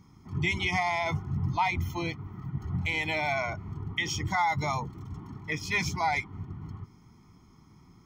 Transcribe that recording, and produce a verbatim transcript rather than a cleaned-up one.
Then you have Lightfoot in uh in Chicago. It's just like